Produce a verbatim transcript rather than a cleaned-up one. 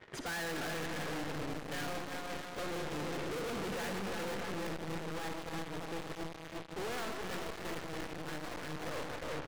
inspiring others to believe in themselves. So it was the guiding power to them to live a lifetime of faith. We're also meant to spend a life on hope.